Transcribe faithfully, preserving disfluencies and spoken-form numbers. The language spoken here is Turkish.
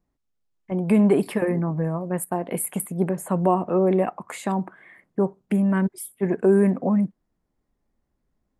Hani günde iki öğün oluyor vesaire. Eskisi gibi sabah, öğle, akşam yok bilmem bir sürü öğün. on